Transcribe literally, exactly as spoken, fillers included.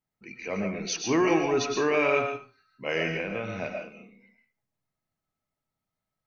Becoming a squirrel whisperer may never happen.